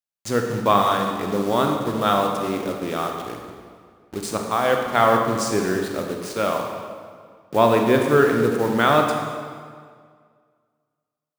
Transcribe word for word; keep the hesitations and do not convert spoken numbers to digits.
These are combined in the one formality of the object, which the higher power considers of itself. While they differ in the formality